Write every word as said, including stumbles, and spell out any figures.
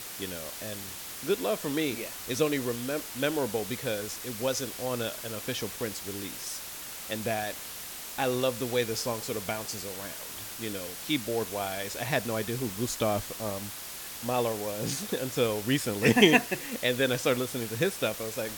you know, and Good Love for me yeah. is only remem- memorable because it wasn't on a, an official Prince release, and that I love the way the song sort of bounces around, you know, keyboard wise. I had no idea who Gustav um, Mahler was until recently, and then I started listening to his stuff. I was like,